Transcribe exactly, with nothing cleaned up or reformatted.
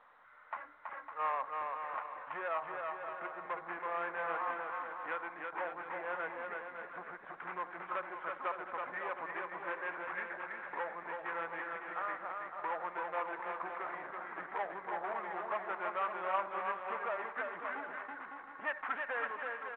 Yeah, bitte mach mir mal eine. Ja, denn ich brauche die Energie. So viel zu tun auf dem Strand ist verstanden Verkehr, von dem ich ein Ende will. Ich brauche nicht Energie, ich brauche eine Nadel, kein Kokain. Ich brauche nur Honig und Wasser, der Name haben und den Zucker. Ich bin jetzt bestellen.